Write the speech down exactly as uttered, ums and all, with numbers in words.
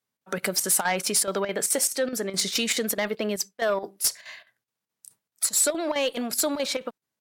fabric of society. So the way that systems and institutions and everything is built to some way, in some way, shape, or